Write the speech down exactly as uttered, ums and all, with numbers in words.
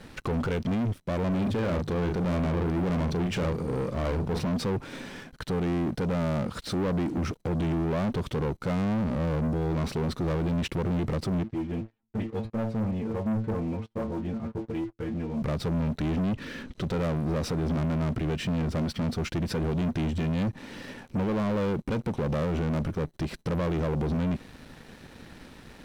konkrétny v parlamente, a to je teda návrh Igora Matoviča a jeho poslancov, ktorí teda chcú, aby už od júla tohto roka bol na Slovensku zavedený štvorhodinný pracovný týždeň pri odpracovaní rovnakého množstva hodín ako pri päťdňovom pracovnom týždni. To teda v zásade znamená pri väčšine zamestnancov štyridsať hodín týždenne. Novela ale predpokladá, že napríklad tých trvalých alebo zmenných